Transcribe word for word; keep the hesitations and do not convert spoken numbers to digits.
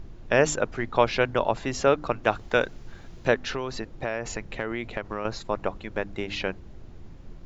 As a precaution, the officer conducted patrols in pairs and carried cameras for documentation.